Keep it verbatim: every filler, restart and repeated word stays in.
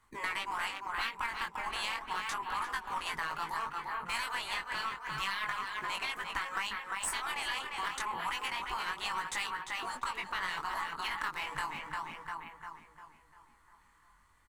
நடைமுறை பயன்படுத்தக்கூடிய மற்றும் பொருந்தக்கூடியதாகவும் விரைவு இயக்கம், தியானம், நெகிழ்வுத்தன்மை, சமநிலை மற்றும் ஒருங்கிணைப்பு ஆகியவற்றை ஊக்குவிப்பதாகவும் இருக்க வேண்டும்.